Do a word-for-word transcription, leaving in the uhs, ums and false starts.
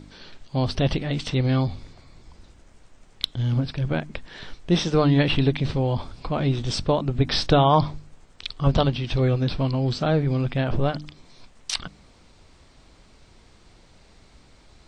or static H T M L. And let's go back. This is the one you're actually looking for. Quite easy to spot, the big star. I've done a tutorial on this one also, if you want to look out for that.